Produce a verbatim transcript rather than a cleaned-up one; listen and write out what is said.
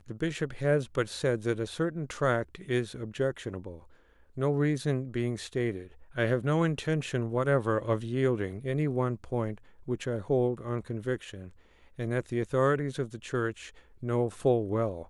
The bishop has but said that a certain tract is objectionable, no reason being stated. I have no intention whatever of yielding any one point which I hold on conviction, and that the authorities of the Church know full well.